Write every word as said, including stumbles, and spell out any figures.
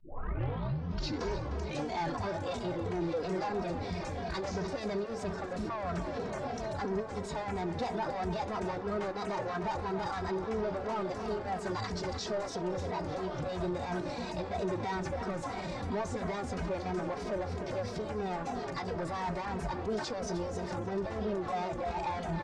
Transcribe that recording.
in, um, in, in London, and they would hear the music on the phone, and we would turn and get that one, get that one, no, no, not that one, that one, that one, and we were the one, the females, and actually chose the music that we played in the, um, in the in the dance, because most of the dancers we remember were full of were female, and it was our dance, and we chose the music, and when they were there, um,